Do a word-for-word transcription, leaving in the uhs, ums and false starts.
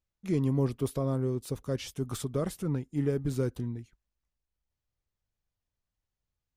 не может устанавливаться в качестве государственной или обязательной.